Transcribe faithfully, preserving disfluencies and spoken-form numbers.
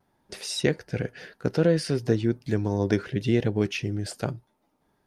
в секторы, которые создают для молодых людей рабочие места.